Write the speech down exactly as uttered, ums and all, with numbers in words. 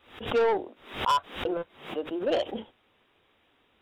still optimistic event.